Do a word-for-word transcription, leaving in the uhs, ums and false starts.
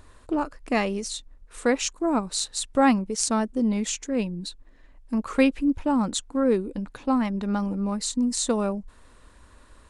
Gluck gazed. Fresh grass sprang beside the new streams, and creeping plants grew and climbed among the moistening soil.